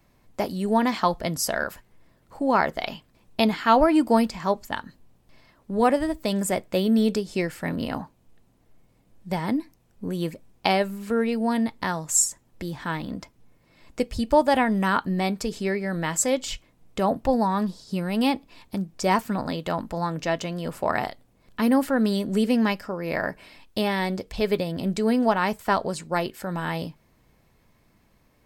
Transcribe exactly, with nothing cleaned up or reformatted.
that you want to help and serve? Who are they? And how are you going to help them? What are the things that they need to hear from you? Then leave everyone else behind. The people that are not meant to hear your message don't belong hearing it and definitely don't belong judging you for it. I know for me, leaving my career and pivoting and doing what I felt was right for my